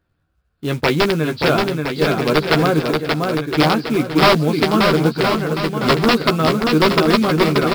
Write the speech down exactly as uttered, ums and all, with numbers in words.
என் பையனை நினைச்சா எனக்கு வருத்தமா இருக்கு. கிளாஸ்ல இவ்வளவு மோசமா நடந்துக்கிறான். எவ்வளவு சொன்னாலும் திருந்தவே மாட்டேங்கிறான்.